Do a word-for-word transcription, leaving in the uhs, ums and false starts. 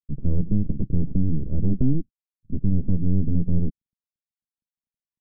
intelligence of the person you utter them, you can have means to make others